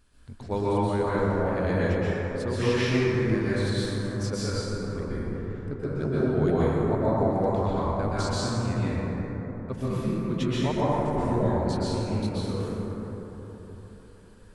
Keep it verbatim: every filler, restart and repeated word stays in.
and close my eyes so shapely and incessantly that the little boy walked without seeing him, a feat which he often performs as he moves over.